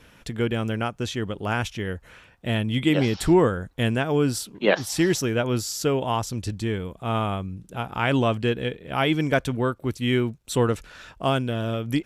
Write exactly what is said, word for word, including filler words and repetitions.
to go down there, not this year, but last year. And you gave yes. me a tour, and that was yes. seriously, that was so awesome to do. Um, I, I loved it. I even got to work with you sort of on uh, the